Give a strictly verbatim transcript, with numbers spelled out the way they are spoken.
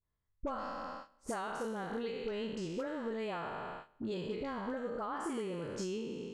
Sir சொன்னார், போயிட்டு இவ்வளவு விலையா? என்கிட்ட அவ்வளவு காசு இல்லையே மச்சி.